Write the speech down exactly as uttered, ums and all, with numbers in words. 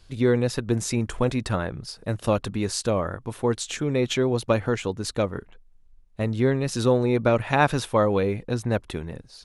Uranus had been seen twenty times and thought to be a star before its true nature was by Herschel discovered, and Uranus is only about half as far away as Neptune is.